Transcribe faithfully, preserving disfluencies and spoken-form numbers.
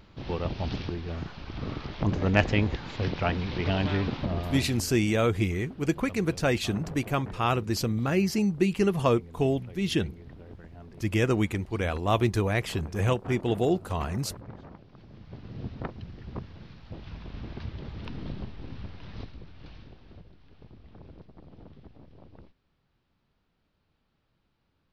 Brought up onto the, uh, onto the netting, so dragging it behind you. Uh, Vision C E O here with a quick invitation to become part of this amazing beacon of hope called Vision. Together we can put our love into action to help people of all kinds